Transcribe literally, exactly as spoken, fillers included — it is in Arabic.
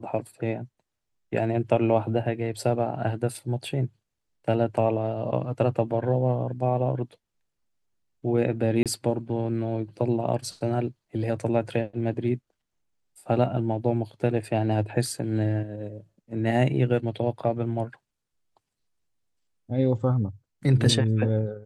حرفيا. يعني انتر لوحدها جايب سبع أهداف في ماتشين، تلاتة على تلاتة بره وأربعة على أرضه. وباريس برضو إنه يطلع أرسنال اللي هي طلعت ريال مدريد. فلا الموضوع مختلف، يعني هتحس إن النهائي غير متوقع بالمرة. ايوه فاهمك. أنت شايف ال- إيه؟